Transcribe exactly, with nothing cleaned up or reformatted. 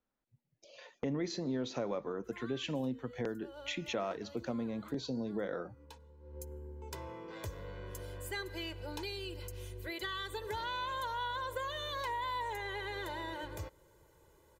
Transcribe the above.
In recent years, however, the traditionally prepared chicha is becoming increasingly rare. Some people need three dozen roses.